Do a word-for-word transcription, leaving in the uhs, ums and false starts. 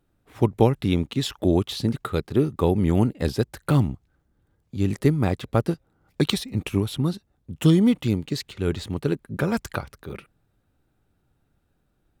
Fit بال team کِس کوچ سٕنٛد خٲطرٕ گوٚو میون عزت کم ییٚلہ تٔمۍ میچ پتہٕ أکس انٹرویوس منٛز دویمِہ ٹیم کِس کھلٲڑس متعلق غلط کتھ کٔر۔